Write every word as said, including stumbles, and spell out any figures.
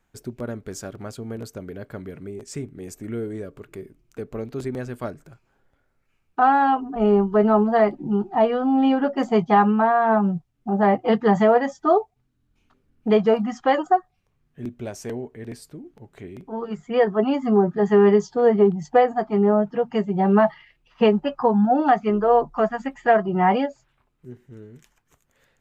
tú para empezar más o menos también a cambiar mi, sí, mi estilo de vida? Porque de pronto sí me hace falta. Ah, eh, bueno, vamos a ver. mm, Hay un libro que se llama, vamos a ver, El placebo eres tú, de Joy Dispenza. ¿El placebo eres tú? Ok. Uy, sí, es buenísimo. El placebo eres tú, de Joy Dispenza. Tiene otro que se llama Gente común haciendo cosas extraordinarias. Ujú.